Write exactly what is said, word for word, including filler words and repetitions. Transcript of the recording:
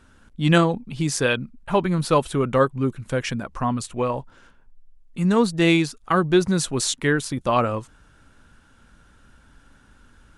"You know," he said, helping himself to a dark blue confection that promised well, "in those days, our business was scarcely thought of.